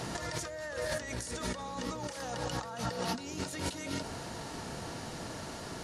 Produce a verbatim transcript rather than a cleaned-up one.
Fixed upon the web, I need to kick